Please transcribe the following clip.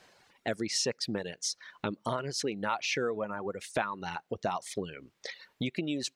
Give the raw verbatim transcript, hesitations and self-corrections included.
every six minutes. I'm honestly not sure when I would have found that without Flume. You can use